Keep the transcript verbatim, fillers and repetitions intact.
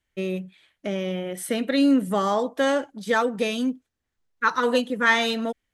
É sempre em volta de alguém a alguém que vai